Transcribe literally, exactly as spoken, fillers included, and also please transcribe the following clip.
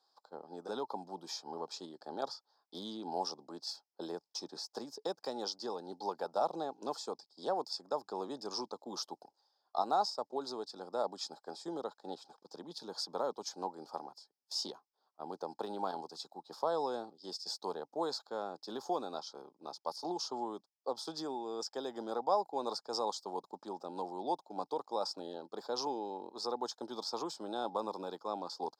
в недалеком будущем и вообще e-commerce, и, может быть, лет через тридцать. Это, конечно, дело неблагодарное, но все-таки я вот всегда в голове держу такую штуку. О нас, о пользователях, да, обычных консюмерах, конечных потребителях собирают очень много информации. Все. А мы там принимаем вот эти куки-файлы, есть история поиска, телефоны наши нас подслушивают. Обсудил с коллегами рыбалку, он рассказал, что вот купил там новую лодку, мотор классный. Прихожу за рабочий компьютер, сажусь, у меня баннерная реклама с лодкой.